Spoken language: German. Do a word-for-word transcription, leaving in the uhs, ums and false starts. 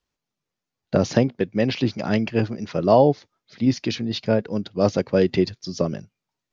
Das hängt mit menschlichen Eingriffen in Verlauf, Fließgeschwindigkeit und Wasserqualität zusammen.